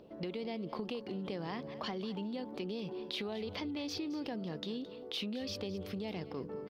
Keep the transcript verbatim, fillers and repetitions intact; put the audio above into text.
노련한 고객 응대와 관리 능력 등의 주얼리 판매 실무 경력이 중요시되는 분야라고.